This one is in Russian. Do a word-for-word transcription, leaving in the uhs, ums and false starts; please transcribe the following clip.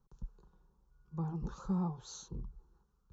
барн хаус